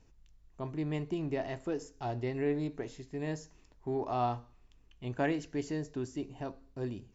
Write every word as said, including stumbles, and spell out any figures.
Complementing their efforts are general practitioners who are encourage patients to seek help early